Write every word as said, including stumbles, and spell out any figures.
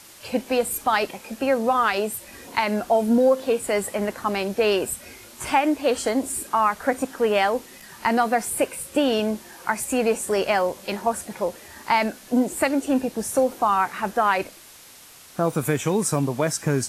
could be a spike, it could be a rise um, of more cases in the coming days. ten patients are critically ill, another sixteen are seriously ill in hospital. Um, seventeen people so far have died. Health officials on the West Coast